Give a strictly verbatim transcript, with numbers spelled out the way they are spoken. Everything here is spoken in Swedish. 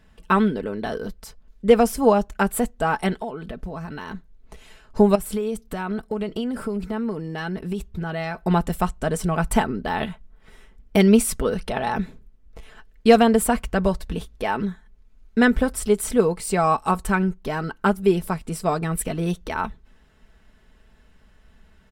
annorlunda ut. Det var svårt att sätta en ålder på henne. Hon var sliten och den insjunkna munnen vittnade om att det fattades några tänder. En missbrukare. Jag vände sakta bort blicken. Men plötsligt slogs jag av tanken att vi faktiskt var ganska lika.